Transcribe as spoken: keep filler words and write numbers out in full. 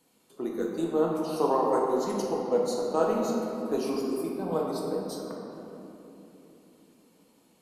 Explicativa sobre els requisits compensatoris que justifiquen la dispensa.